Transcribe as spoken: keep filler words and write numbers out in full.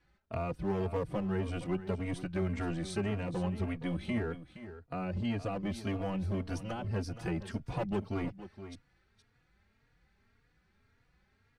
uh, through all of our fundraisers with, that we used to do in Jersey City, now the ones that we do here. Uh, he is obviously one who does not hesitate to publicly